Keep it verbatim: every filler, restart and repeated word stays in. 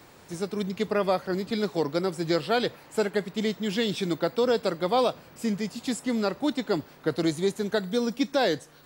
Сотрудники правоохранительных органов задержали сорокапятилетнюю женщину, которая торговала синтетическим наркотиком, который известен как белый китаец.